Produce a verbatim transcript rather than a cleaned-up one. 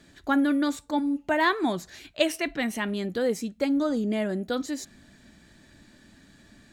Cuando nos compramos este pensamiento de si tengo dinero, entonces